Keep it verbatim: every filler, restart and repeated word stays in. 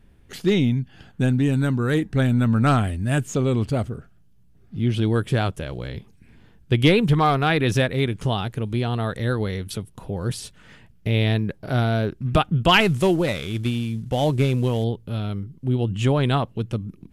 sixteen than being number eight playing number nine. That's a little tougher. Usually works out that way. The game tomorrow night is at eight o'clock. It'll be on our airwaves, of course. And uh, but by the way, the ball game will um, we will join up with the